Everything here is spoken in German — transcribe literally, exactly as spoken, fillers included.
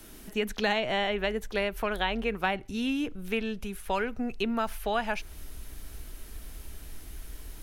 Jetzt gleich, äh, ich werde jetzt gleich voll reingehen, weil ich will die Folgen immer vorher